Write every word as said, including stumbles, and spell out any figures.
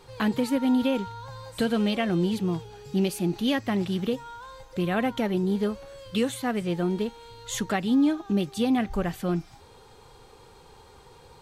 Antes de venir él, todo me era lo mismo y me sentía tan libre, pero ahora que ha venido, Dios sabe de dónde, su cariño me llena el corazón.